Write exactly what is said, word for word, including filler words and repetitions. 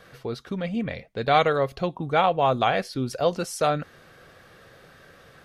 was Kumahime, the daughter of Tokugawa Ieyasu's eldest son.